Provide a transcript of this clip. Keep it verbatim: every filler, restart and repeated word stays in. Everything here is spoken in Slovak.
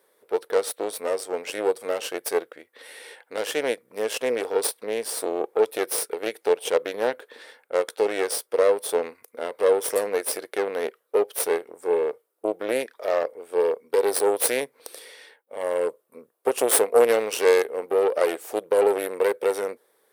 podcastu s názvom Život v našej cirkvi. Našimi dnešnými hostmi sú otec Viktor Čabiňák, ktorý je správcom pravoslavnej cirkevnej obce v Ubli a v Berezovci. Počul som o ňom, že bol aj futbalovým reprezentantom